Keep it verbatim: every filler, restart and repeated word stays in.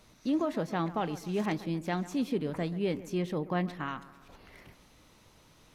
英国首相鲍里斯·约翰逊将继续留在医院接受观察。